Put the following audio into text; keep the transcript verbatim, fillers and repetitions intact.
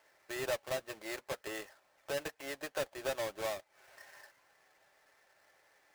ਵੀਰ ਆਪਣਾ ਜੰਗੀਰ ਭੱਟੀ, ਪਿੰਡ ਕੀਰ ਦੀ ਧਰਤੀ ਦਾ ਨੌਜਵਾਨ।